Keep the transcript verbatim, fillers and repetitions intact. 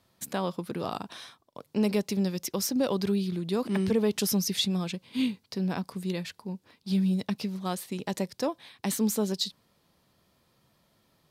stále hovorila negatívne veci o sebe, o druhých ľuďoch mm. a prvé, čo som si všimla, že ten má akú výražku, je mi aké vlasy a takto. A som musela začať